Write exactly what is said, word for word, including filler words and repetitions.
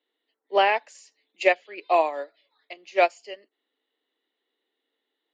Lax, Jeffrey R., and Justin